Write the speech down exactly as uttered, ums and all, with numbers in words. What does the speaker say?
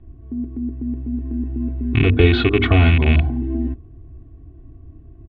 the base of the triangle,